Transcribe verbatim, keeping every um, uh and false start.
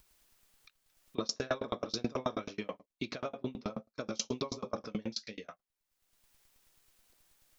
L'estel representa la regió i cada punta cadascun dels departaments que hi ha.